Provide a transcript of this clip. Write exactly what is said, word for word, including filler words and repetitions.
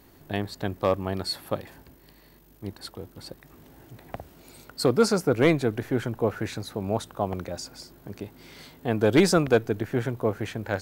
times ten power minus five meter square per second. Okay. So, this is the range of diffusion coefficients for most common gases, okay. And the reason that the diffusion coefficient has